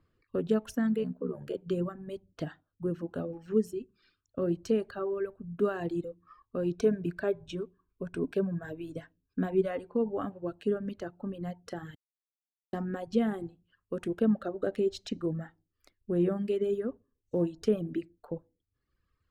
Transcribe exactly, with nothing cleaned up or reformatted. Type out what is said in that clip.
Ojja kusanga enkulu ng'edda ewa Metta gw'evuga buvuzi, oyite e Kawolo ku ddwaliro, oyite mu bikajjo otuuke mu Mabira. Mabira aliko obuwanvu bwa kilomita kkumi na ttaano. Mu Majaani otuuke mu kabuga k'e Kitigoma, weeyongereyo oyite e Mbikko.